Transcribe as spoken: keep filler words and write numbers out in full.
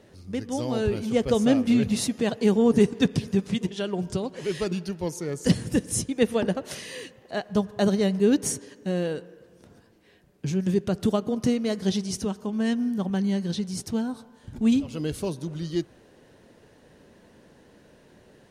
Mais bon, euh, il y a quand même ça, du, oui. du super-héros de, depuis, depuis déjà longtemps. Je n'avais pas du tout pensé à ça. Si, mais voilà. Donc, Adrien Goetz, euh, je ne vais pas tout raconter, mais agrégé d'histoire quand même. Normalien agrégé d'histoire. Oui. Alors, je m'efforce d'oublier